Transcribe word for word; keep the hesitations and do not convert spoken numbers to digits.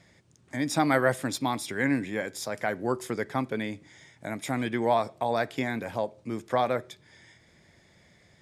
Anytime I reference Monster Energy, it's like I work for the company and I'm trying to do all, all I can to help move product.